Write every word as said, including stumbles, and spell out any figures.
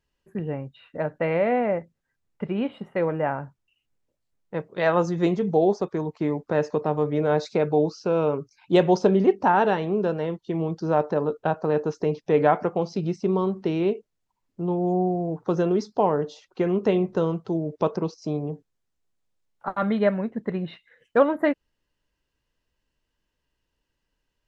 gente. É até triste você olhar. É, elas vivem de bolsa, pelo que o P E S que eu estava vindo, acho que é bolsa, e é bolsa militar ainda, né? Que muitos atel- atletas têm que pegar para conseguir se manter no fazendo esporte, porque não tem tanto patrocínio. Amiga, é muito triste. Eu não sei